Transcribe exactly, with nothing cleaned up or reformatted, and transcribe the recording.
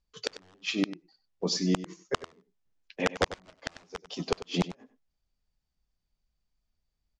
justamente conseguir reformar a casa aqui todinha.